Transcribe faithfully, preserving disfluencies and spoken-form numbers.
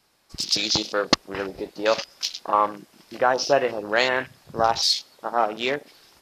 G G for a really good deal. Um, the guy said it had ran last uh, year,